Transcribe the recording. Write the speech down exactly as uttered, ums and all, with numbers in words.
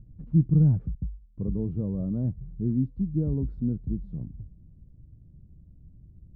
«Ты прав», — продолжала она вести диалог с мертвецом.